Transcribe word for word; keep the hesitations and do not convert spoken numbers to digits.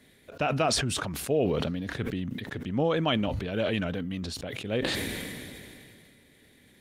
that that's who's come forward. I mean, it could be it could be more. It might not be. I don't, you know, I don't mean to speculate.